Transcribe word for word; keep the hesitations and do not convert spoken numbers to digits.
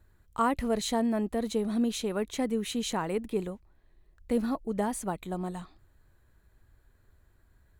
आठ वर्षांनंतर जेव्हा मी शेवटच्या दिवशी शाळेत गेलो तेव्हा उदास वाटलं मला.